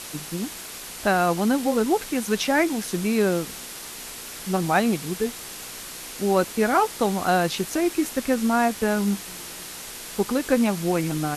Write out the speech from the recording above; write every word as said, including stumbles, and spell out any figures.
Мгм. Та вони були, ну, такі звичайні собі е, нормальні люди. От, і раптом, е, чи це якесь таке, знаєте, м, покликання воїна,